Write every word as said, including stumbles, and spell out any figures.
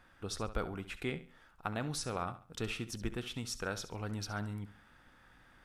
do slepé uličky a nemusela řešit zbytečný stres ohledně shánění.